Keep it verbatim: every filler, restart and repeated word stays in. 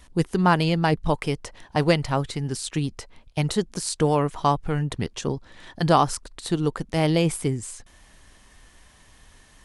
With the money in my pocket, I went out in the street, entered the store of Harper and Mitchell, and asked to look at their laces.